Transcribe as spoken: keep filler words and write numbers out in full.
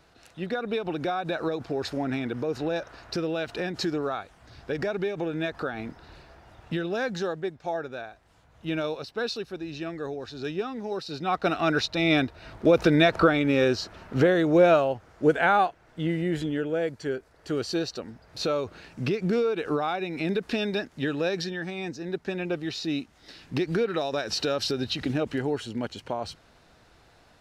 You've got to be able to guide that rope horse one-handed, both left, to the left and to the right. They've got to be able to neck rein. Your legs are a big part of that, you know, especially for these younger horses. A young horse is not going to understand what the neck rein is very well without you using your leg to, to assist them. So get good at riding independent, your legs and your hands independent of your seat. Get good at all that stuff so that you can help your horse as much as possible.